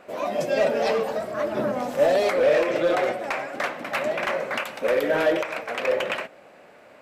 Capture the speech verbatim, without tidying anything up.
Very good. Very nice.